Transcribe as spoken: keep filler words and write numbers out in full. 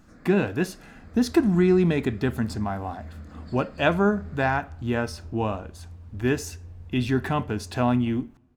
good. This, this could really make a difference in my life. Whatever that yes was, this is your compass telling you